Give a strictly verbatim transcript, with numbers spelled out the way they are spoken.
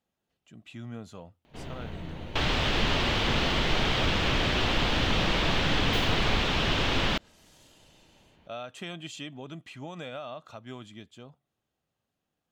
좀 비우면서 살아야 되는데. 아, 최현주 씨, 뭐든 비워내야 가벼워지겠죠.